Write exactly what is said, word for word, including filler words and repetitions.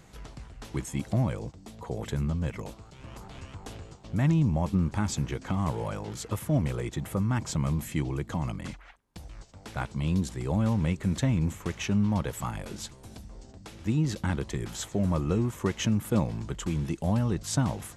with the oil caught in the middle. Many modern passenger car oils are formulated for maximum fuel economy. That means the oil may contain friction modifiers. These additives form a low-friction film between the oil itself